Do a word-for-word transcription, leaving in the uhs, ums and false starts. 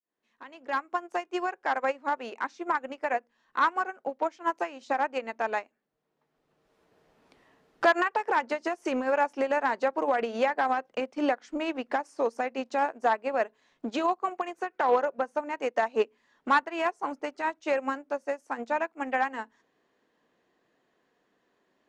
आणि ग्रामपंचायतीवर कारवाई व्हावी अशी मागणी करत आमरण उपोषणाचा इशारा देण्यात आलाय। कर्नाटक राज्याच्या सीमेवर असलेल्या राजापूरवाडी या गावात येथील लक्ष्मी विकास सोसायटीच्या जागेवर जिओ कंपनीचं टॉवर बसवण्यात येत आहे। मात्र या संस्थेच्या चेअरमन तसेच संचालक मंडळानं